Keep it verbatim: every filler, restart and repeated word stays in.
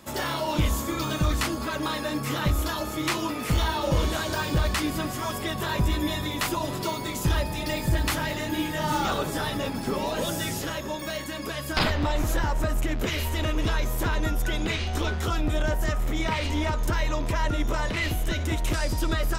Down. Ich führe durch Wuchern meinen Kreislauf wie Unkraut. Und allein dank diesem Fluss gedeiht in mir die Sucht. Und ich schreib die nächsten Teile nieder, wie aus einem Guss. Und ich schreib um Welten besser, denn mein scharfes Gebiss in den Reißzahn ins Genick drückt. Gründe das F B I, die Abteilung Kannibalistik. Ich greif zum Messer